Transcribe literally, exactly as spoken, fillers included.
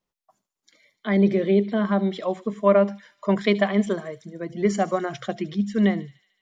Einige Redner haben mich aufgefordert, konkrete Einzelheiten über die Lissabonner Strategie zu nennen.